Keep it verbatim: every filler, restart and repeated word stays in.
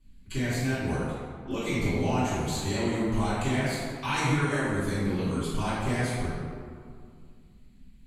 Podcast Network. Looking to launch or scale your podcast? I Hear Everything delivers podcast